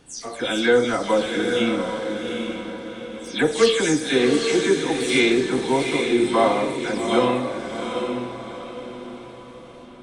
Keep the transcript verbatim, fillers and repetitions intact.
to learn about hygiene. The question is saying, is it okay to go to a bar and learn